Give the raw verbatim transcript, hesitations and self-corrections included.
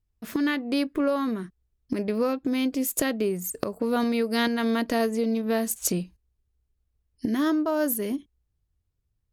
Afuna diploma mu Development Studies okuva mu Uganda Martyrs University. Namboze